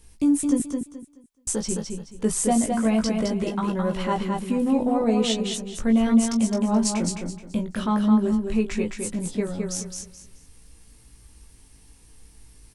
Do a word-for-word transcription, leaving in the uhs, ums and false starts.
instancity. The Senate granted them the honor of having funeral orations pronounced in the rostrum, in common with patriots and heroes.